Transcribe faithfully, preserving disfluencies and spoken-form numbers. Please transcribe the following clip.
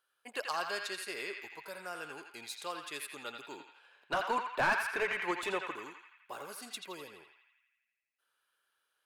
Current ఆదా చేసే ఉపకరణాలను ఇన్స్టాల్ చేసుకున్నందుకు నాకు ట్యాక్స్ క్రెడిట్ వచ్చినప్పుడు పరవశించిపోయాను.